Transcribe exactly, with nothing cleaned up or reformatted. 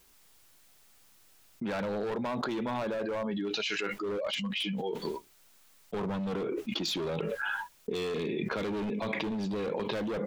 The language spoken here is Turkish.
Yani o orman kıyımı hala devam ediyor. Taş ocakları açmak için o, o ormanları kesiyorlar. Ee, Karadeniz, Akdeniz'de otel yap,